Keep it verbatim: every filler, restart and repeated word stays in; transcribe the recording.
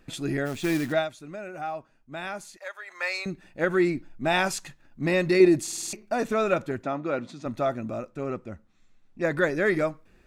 Actually here, I'll show you the graphs in a minute, how masks, every main, every mask mandated, I throw that up there, Tom, go ahead, since I'm talking about it, throw it up there. Yeah, great, there you go.